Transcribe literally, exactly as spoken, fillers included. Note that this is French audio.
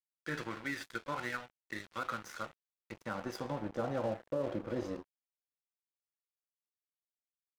Pedro Luis de Orléans et Bragança était un descendant du dernier empereur du Brésil.